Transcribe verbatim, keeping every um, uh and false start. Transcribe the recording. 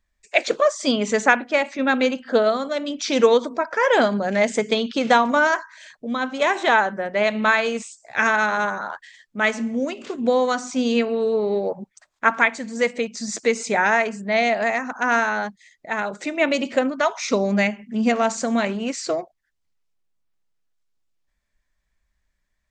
É tipo assim, você sabe que é filme americano, é mentiroso pra caramba, né? Você tem que dar uma, uma viajada, né? Mas, a, mas muito bom, assim, o, a parte dos efeitos especiais, né? É, A, a- o filme americano dá um show, né? Em relação a isso,